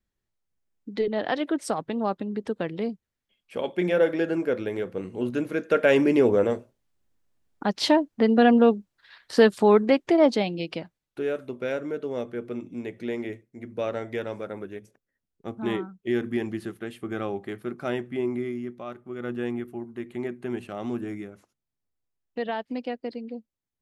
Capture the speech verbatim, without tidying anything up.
Dinner, अरे कुछ shopping वॉपिंग भी तो कर ले। शॉपिंग यार अगले दिन कर लेंगे अपन, उस दिन फिर इतना टाइम ही नहीं होगा ना। अच्छा, दिन भर हम लोग सिर्फ फोर्ट देखते रह जाएंगे क्या? तो यार दोपहर में तो वहां पे अपन निकलेंगे कि बारह ग्यारह बारह बजे अपने हाँ। एयरबीएनबी से फ्रेश वगैरह होके फिर खाएं पियेंगे, ये पार्क वगैरह जाएंगे, फोर्ट देखेंगे, इतने में शाम हो जाएगी यार। फिर रात में क्या करेंगे?